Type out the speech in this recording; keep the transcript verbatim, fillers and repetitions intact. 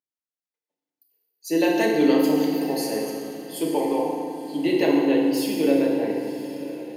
C'est l'attaque de l'infanterie française, cependant, qui détermina l'issue de la bataille.